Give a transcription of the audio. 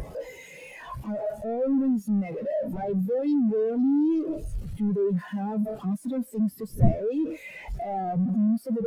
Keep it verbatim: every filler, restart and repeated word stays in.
are always negative, right? Very rarely do they have positive things to say. Um, most of the